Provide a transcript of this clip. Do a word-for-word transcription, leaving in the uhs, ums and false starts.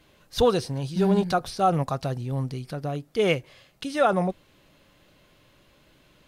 そうですね、非常にたくさんの方に読んでいただいて、うん、記事はあの